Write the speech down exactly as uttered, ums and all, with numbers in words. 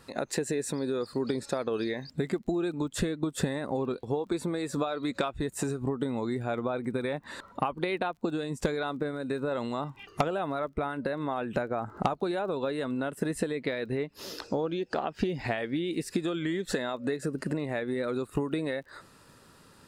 अच्छे से इसमें जो है फ्रूटिंग स्टार्ट हो रही है। देखिए पूरे गुच्छे गुच्छे हैं और होप इसमें इस बार भी काफ़ी अच्छे से फ्रूटिंग होगी हर बार की तरह। अपडेट आपको जो है इंस्टाग्राम पे मैं देता रहूँगा। अगला हमारा प्लांट है माल्टा का। आपको याद होगा ये हम नर्सरी से लेके आए थे और ये काफ़ी हैवी, इसकी जो लीव्स हैं आप देख सकते कितनी हैवी है और जो फ्रूटिंग है